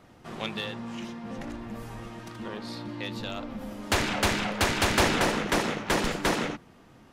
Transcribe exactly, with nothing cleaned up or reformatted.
One dead. First headshot.